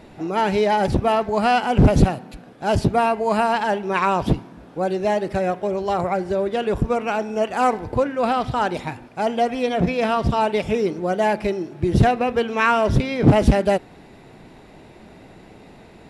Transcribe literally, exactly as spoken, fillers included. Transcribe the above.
ما هي أسبابها؟ الفساد، أسبابها المعاصي. ولذلك يقول الله عز وجل يخبر أن الأرض كلها صالحة، الذين فيها صالحين، ولكن بسبب المعاصي فسدت.